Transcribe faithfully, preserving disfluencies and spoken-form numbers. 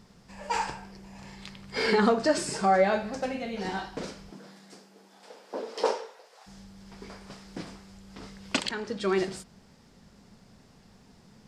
I'm just sorry, I've got to get him out. Come to join us.